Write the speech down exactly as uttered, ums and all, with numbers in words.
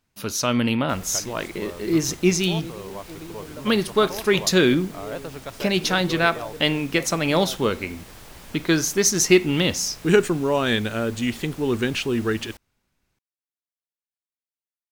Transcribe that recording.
for so many months. Like, is is he... I mean, it's worked three two. Can he change it up and get something else working? Because this is hit and miss. We heard from Ryan. Uh, do you think we'll eventually reach a